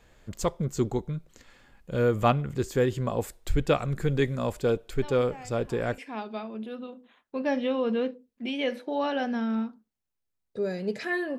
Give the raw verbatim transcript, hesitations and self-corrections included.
Zocken zugucken. Äh, wann, das werde ich immer auf Twitter ankündigen, auf der Twitter-Seite 一 R。 场吧，我觉得我感觉我都理解错了呢。对，你看